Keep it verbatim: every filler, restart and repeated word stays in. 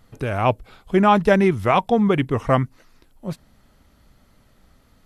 te help. Goeienaand Jannie, welkom by die program. Ons